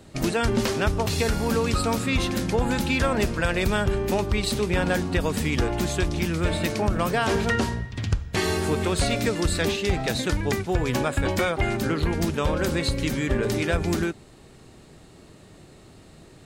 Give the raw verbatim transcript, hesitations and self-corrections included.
Cousin, n'importe quel boulot il s'en fiche, pourvu qu'il en ait plein les mains. Pompiste ou bien haltérophile, tout ce qu'il veut c'est qu'on l'engage. Faut aussi que vous sachiez qu'à ce propos il m'a fait peur le jour où dans le vestibule il a voulu